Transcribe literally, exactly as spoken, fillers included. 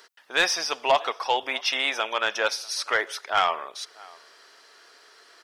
This is a block of Colby cheese. I'm going to just scrape... I don't know.